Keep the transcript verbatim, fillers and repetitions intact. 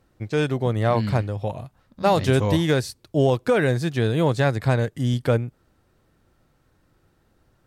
就是如果你要看的话，嗯、那我觉得第一个是，我个人是觉得，因为我这样子看了一跟